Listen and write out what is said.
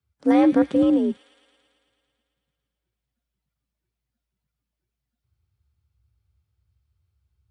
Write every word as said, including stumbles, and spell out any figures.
Lamborghini.